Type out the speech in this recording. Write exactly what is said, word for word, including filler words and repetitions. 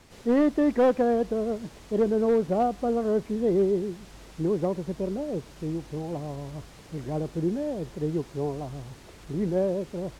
était coquette, et ne n'osa pas le refuser. Nos autres se permettent, et nous prenons là, galope lui mettre, et nous prenons là, lui mettre.